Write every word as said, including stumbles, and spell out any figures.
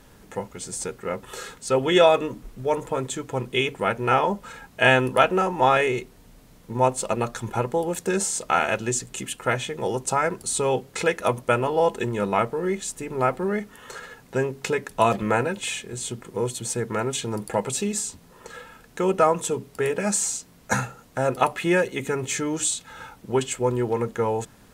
progress, et cetera. So we are on one point two point eight right now, and right now my mods are not compatible with this. Uh, at least it keeps crashing all the time. So click on Bannerlord in your library, Steam library, then click on Manage. It's supposed to say Manage, and then Properties. Go down to Betas, and up here you can choose which one you want to go.